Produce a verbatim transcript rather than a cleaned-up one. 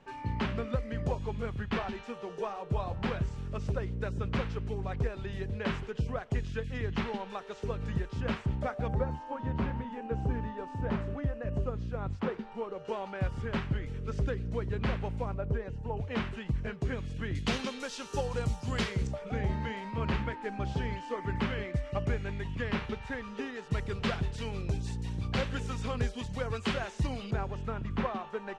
Now let me welcome everybody to the Wild Wild West, a state that's untouchable like Elliot Ness. The track hits your eardrum like a slug to your chest. Pack a vest for your Jimmy in the city of sex. We in that sunshine state where the bomb ass hemp be. The state where you never find a dance floor empty and pimp speed. On a mission for them greens, lean, mean, money making machines serving fiends. I've been in the game for ten years making rap tunes. Ever since Honeys was wearing Sassoon. Now it's ninety-five and they